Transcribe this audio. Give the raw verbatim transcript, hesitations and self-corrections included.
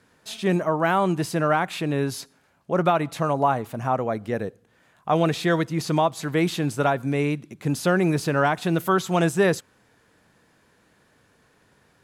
The question around this interaction is, what about eternal life and how do I get it? I want to share with you some observations that I've made concerning this interaction. The first one is this.